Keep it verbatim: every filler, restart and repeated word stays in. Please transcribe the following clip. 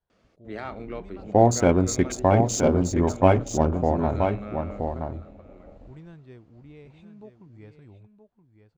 four seven six five seven zero five one four nine. 우리는 이제 우리의 행복을 위해서 용